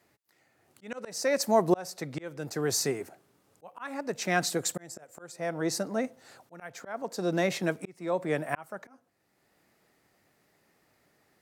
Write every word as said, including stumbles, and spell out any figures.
You know, they say it's more blessed to give than to receive. Well, I had the chance to experience that firsthand recently when I traveled to the nation of Ethiopia in Africa.